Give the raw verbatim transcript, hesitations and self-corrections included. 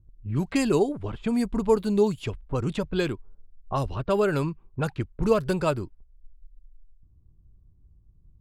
యూకేలో వర్షం ఎప్పుడు పడుతుందో ఎవ్వరూ చెప్పలేరు, ఆ వాతావరణం నాకెప్పుడూ అర్థం కాదు.